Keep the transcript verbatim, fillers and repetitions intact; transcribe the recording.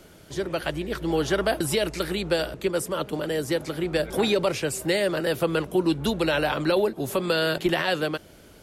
جربة قاعدين يخدموا جربة. زيارة الغريبة كما سمعتوا معناها زيارة الغريبة قوية برشا السنة، معناها فما نقولوا الدوبل على عام الأول، وفما كالعادة